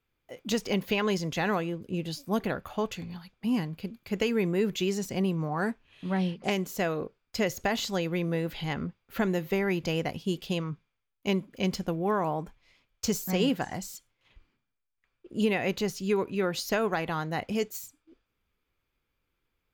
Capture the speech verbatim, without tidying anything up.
just in families in general, you you just look at our culture and you're like, man, could could they remove Jesus anymore? Right. And so to especially remove him from the very day that he came in into the world to save right. us, you know, it just, you're, you're so right on that. It's,